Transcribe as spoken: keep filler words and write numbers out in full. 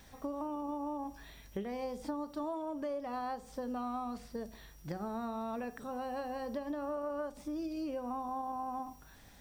Laissons tomber la semence dans le creux de nos sillons.